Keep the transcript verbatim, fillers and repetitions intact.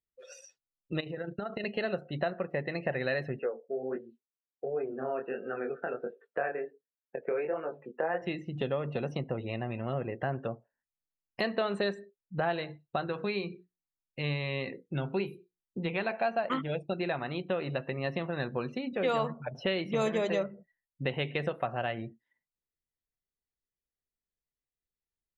Me dijeron, no, tiene que ir al hospital porque tienen que arreglar eso. Y yo, uy, uy, no, yo, no me gustan los hospitales. Es que voy a ir a un hospital, sí, sí, yo lo, yo lo siento bien, a mí no me duele tanto. Entonces, dale, cuando fui, eh, no fui. Llegué a la casa Ah, y yo escondí la manito y la tenía siempre en el bolsillo y yo me yo, parché y yo, yo, yo. simplemente dejé que eso pasara ahí.